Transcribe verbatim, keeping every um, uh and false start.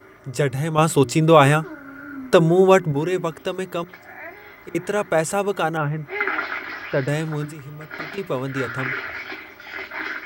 जॾहिं मां सोचींदो आहियां त मूं वटि बुरे वक़्त में कम एतिरा पैसा बि कान आहिनि, तॾहिं मुंहिंजी हिमत टुटी पवंदी अथमि।